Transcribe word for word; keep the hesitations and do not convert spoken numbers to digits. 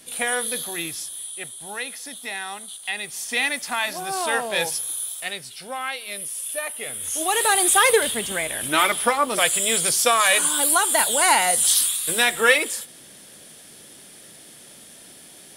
care of the grease, it breaks it down, and it sanitizes Whoa. the surface, and it's dry in seconds. Well, what about inside the refrigerator? Not a problem. I can use the side. Oh, I love that wedge. Isn't that great?